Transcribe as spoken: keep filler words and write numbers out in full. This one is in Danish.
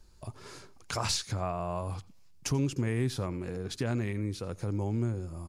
og græskar og tunge smage som øh, stjerneanis og kardemomme og